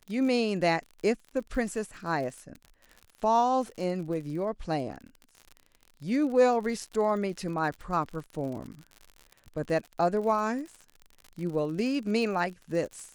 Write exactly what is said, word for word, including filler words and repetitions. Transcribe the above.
You mean that if the Princess Hyacinth falls in with your plans, you will restore me to my proper form, but that otherwise you will leave me like this,